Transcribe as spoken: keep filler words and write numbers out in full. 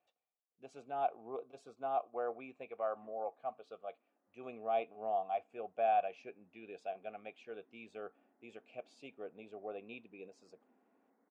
This is not this is not where we think of our moral compass of like doing right and wrong. I feel bad. I shouldn't do this. I'm going to make sure that these are these are kept secret and these are where they need to be. And this is a